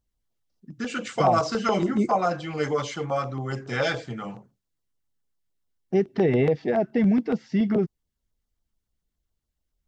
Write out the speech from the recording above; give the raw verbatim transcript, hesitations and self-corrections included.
Deixa eu te falar, tá. Você já ouviu e, falar de um negócio chamado E T F, não? E T F, é, tem muitas siglas